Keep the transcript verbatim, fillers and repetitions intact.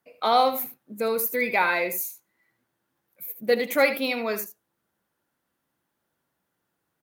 of those three guys, the Detroit game was